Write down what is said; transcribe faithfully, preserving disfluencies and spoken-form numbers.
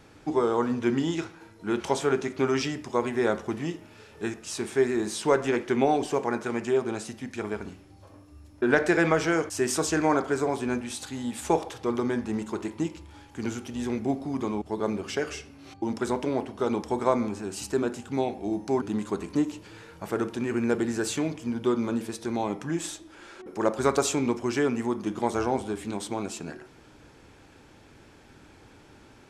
En ligne de mire, le transfert de technologie pour arriver à un produit qui se fait soit directement ou soit par l'intermédiaire de l'Institut Pierre Vernier. L'intérêt majeur, c'est essentiellement la présence d'une industrie forte dans le domaine des microtechniques que nous utilisons beaucoup dans nos programmes de recherche. Nous présentons en tout cas nos programmes systématiquement au pôle des microtechniques afin d'obtenir une labellisation qui nous donne manifestement un plus pour la présentation de nos projets au niveau des grandes agences de financement national.